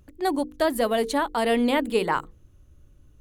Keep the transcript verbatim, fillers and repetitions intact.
प्रयत्नगुप्त जवळच्या अरण्यात गेला.